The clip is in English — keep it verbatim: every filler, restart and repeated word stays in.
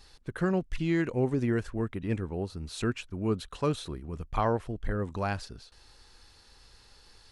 The colonel peered over the earthwork at intervals and searched the woods closely with a powerful pair of glasses.